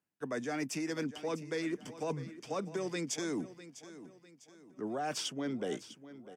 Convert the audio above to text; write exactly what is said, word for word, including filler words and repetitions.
by Johnny Tiedemann, plug, bait, plug, plug building two, the rat swim bait.